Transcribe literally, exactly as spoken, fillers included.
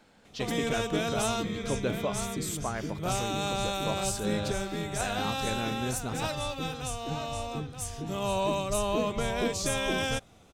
J'explique un peu comme les courbes de force, c'est super important, ça, les courbes de force, euh, euh, entraîner un muscle dans sa...